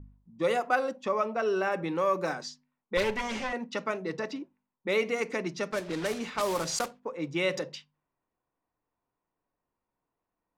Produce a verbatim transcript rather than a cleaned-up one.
Joyaɓal cowangal laabi nogas, ɓeyde hen capanɗe tati, ɓeyde kadi capanɗe nayi hawra sappo e jeetati.